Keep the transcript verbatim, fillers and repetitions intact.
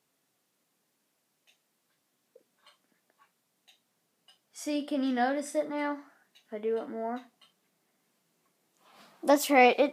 See, can you notice it now? If I do it more. That's right. It